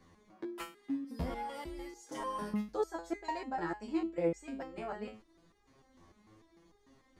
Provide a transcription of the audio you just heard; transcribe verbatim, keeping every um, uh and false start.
तो सबसे पहले बनाते हैं ब्रेड से बनने वाले